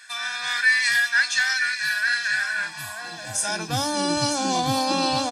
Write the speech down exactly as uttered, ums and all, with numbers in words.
سردار